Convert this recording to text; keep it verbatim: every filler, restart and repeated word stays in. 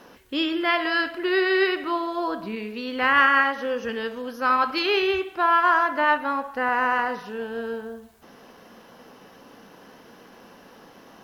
Il est le plus beau du village, je ne vous en dis pas davantage.